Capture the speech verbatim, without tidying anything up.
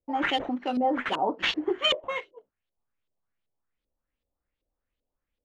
nesse assunto que eu me exalto.